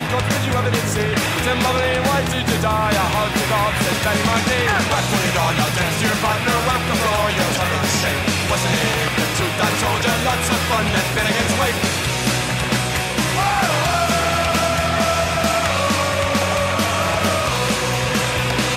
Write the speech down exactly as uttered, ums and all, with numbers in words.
Cause because you haven't seen it's a lovely way to die. A hug to God says Daddy my name. Right for it on, now dance to your partner. Welcome to all your time to shame. Wasn't it the truth I told you? Lots of fun that Finnegan's Wake.